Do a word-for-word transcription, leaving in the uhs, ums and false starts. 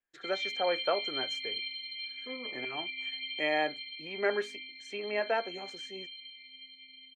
because that's just how I felt in that state, you Mhm. know? And he remembers see seeing me at that, but he also sees